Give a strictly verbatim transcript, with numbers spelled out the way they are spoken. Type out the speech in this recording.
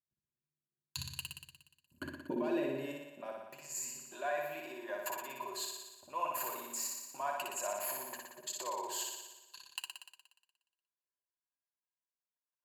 Obalende na busy, lively area for Lagos, known for its markets and food stalls.